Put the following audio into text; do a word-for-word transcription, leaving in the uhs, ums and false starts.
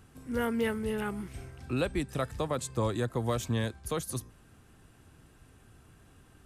Miam, miam, miam. Lepiej traktować to jako właśnie coś, co